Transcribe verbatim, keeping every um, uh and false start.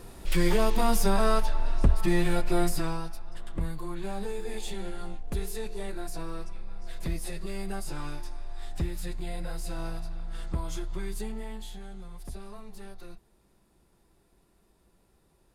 Вперед-назад, вперед-назад. Мы гуляли вечером тридцать дней назад. Тридцать дней назад, тридцать дней назад. Может быть и меньше, но в целом где-то